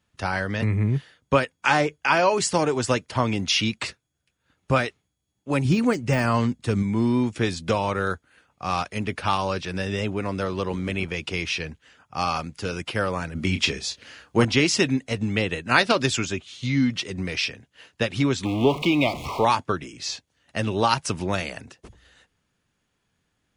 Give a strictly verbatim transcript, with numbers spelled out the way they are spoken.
retirement. Mm-hmm. But I, I always thought it was like tongue in cheek. But when he went down to move his daughter uh, into college, and then they went on their little mini vacation um, to the Carolina beaches, when Jason admitted, and I thought this was a huge admission, that he was looking at properties and lots of land.